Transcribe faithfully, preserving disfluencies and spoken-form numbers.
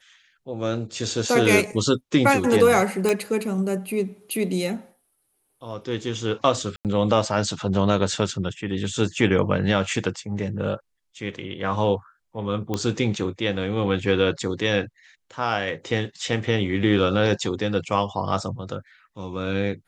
我们其实大概是不是订半个多酒店的？小时的车程的距距离。哦，对，就是二十分钟到三十分钟那个车程的距离，就是距离我们要去的景点的距离。然后我们不是订酒店的，因为我们觉得酒店太天千篇一律了，那个酒店的装潢啊什么的，我们